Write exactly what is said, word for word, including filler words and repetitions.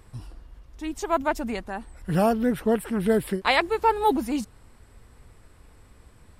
Czyli trzeba dbać o dietę? Żadnych słodkich rzeczy. A jakby pan mógł zjeść